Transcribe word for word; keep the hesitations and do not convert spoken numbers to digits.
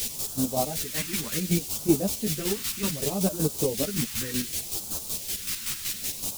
مباراة الأهلي وعندي في نفس الدور يوم الرابع من أكتوبر المقبل.